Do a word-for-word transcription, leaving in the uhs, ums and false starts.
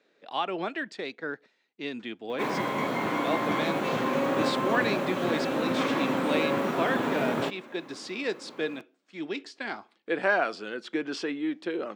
Auto Undertaker in Du Bois. Welcome in this morning, Du Bois Police Chief Wayne Clark. Uh, Chief, good to see you. It's been a few weeks now. It has, and it's good to see you too.